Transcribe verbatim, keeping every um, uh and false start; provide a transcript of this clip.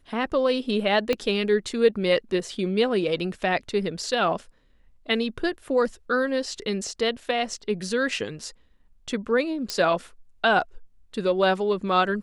Happily, he had the candor to admit this humiliating fact to himself, and he put forth earnest and steadfast exertions to bring himself up to the level of modern